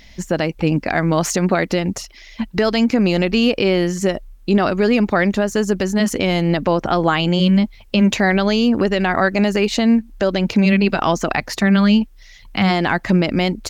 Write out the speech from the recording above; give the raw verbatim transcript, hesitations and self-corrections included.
that I think are most important. Building community is, you know, really important to us as a business in both aligning internally within our organization, building community, but also externally. And our commitment